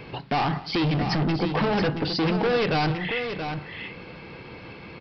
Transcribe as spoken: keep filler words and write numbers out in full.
siihen, että se on niinku kohdattu siihen koiraan.